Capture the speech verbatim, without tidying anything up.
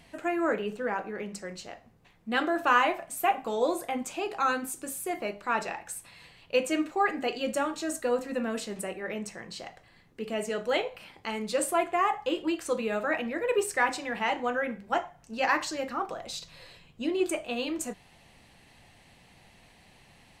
a priority throughout your internship. Number five, set goals and take on specific projects. It's important that you don't just go through the motions at your internship, because you'll blink and just like that, eight weeks will be over and you're gonna be scratching your head wondering what you actually accomplished. You need to aim to